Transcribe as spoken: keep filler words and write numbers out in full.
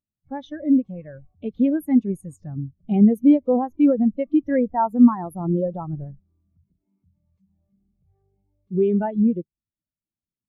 pressure indicator, a keyless entry system, and this vehicle has fewer than fifty-three thousand miles on the odometer. We invite you to